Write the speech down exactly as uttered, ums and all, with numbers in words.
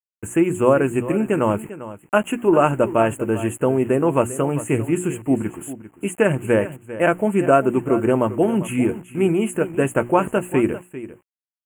seis horas e trinta e nove. A titular da pasta da Gestão e da Inovação em Serviços Públicos, Esther Dweck, é a convidada do programa Bom Dia, Ministra, desta quarta-feira.